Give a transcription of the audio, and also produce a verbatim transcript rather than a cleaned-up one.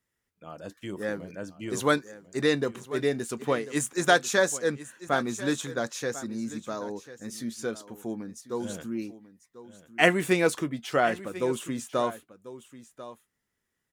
No, that's beautiful, yeah, man. That's beautiful. It's when yeah, it didn't it didn't disappoint. It's it's that chess and fam. It's literally that chess and easy battle and Sue Surf's performance. Those three. Everything else could be trash, but those three stuff.